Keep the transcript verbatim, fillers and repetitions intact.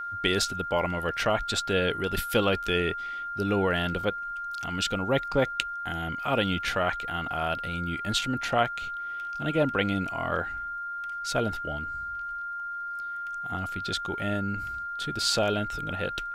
base to the bottom of our track just to really fill out the, the lower end of it. I'm just going to right click, um, add a new track and add a new instrument track, and again bring in our Sylenth one. And if we just go in to the Sylenth, I'm going to hit